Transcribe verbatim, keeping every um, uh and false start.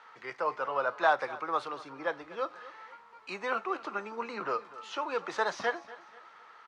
que el Estado te roba la plata, que el problema son los inmigrantes, que yo, y de los nuestros no hay ningún libro. Yo voy a empezar a hacer